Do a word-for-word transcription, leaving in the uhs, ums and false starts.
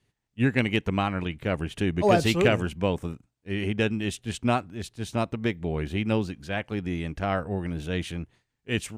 you're going to get the minor league coverage too, because oh, he covers both of. He doesn't. It's just not. It's just not the big boys. He knows exactly the entire organization. It's